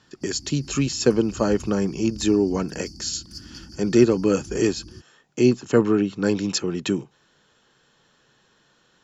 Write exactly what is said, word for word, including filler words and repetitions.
is T three seven five nine eight zero one X and date of birth is eighth February nineteen seventy-two.